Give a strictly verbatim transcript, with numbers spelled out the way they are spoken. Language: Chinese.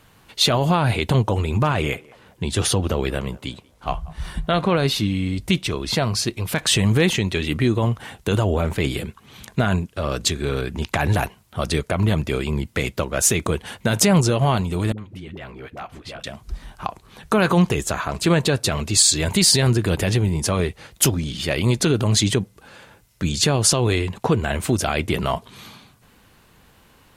消化系统功能坏的，你就收不到维他命 D。好，那后来是第九项是 infection infection， 就是比如说得到武汉肺炎，那呃这个你感染，好，这个感染掉因为病毒啊细菌，那这样子的话，你的维他命 D 的量也会大幅下降。好，过来讲第十项，基本上就要讲第十样，第十样这个条件你稍微注意一下，因为这个东西就比较稍微困难复杂一点哦。